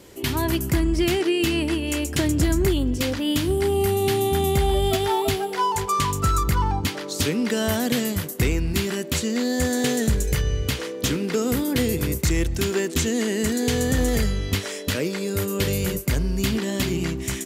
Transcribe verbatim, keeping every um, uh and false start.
சிங்கார தேன் நிறச்சு சுண்டோடு சேர்த்து வச்சு கையோட தன்னிடாதே